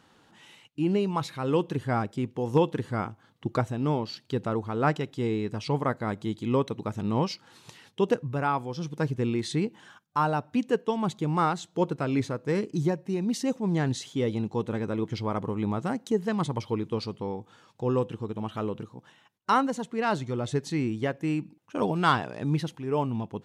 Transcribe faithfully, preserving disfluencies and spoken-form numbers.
Είναι η μασχαλότριχα και η ποδότριχα του καθενός και τα ρουχαλάκια και τα σόβρακα και η κοιλότητα του καθενός, τότε μπράβο σας που τα έχετε λύσει, αλλά πείτε το μας και μας πότε τα λύσατε, γιατί εμείς έχουμε μια ανησυχία γενικότερα για τα λίγο πιο σοβαρά προβλήματα και δεν μας απασχολεί τόσο το κολότριχο και το μασχαλότριχο. Αν δεν σας πειράζει κιόλας, έτσι, γιατί ξέρω εγώ, να, εμείς σας πληρώνουμε από